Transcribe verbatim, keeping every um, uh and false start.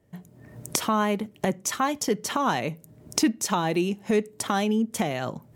tied a tighter tie to tidy her tiny tail.